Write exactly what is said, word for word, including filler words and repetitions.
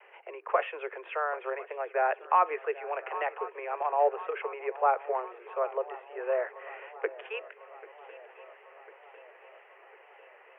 any questions or concerns or anything like that. And obviously, if you want to connect with me, I'm on all the social media platforms, so I'd love to see you there. But keep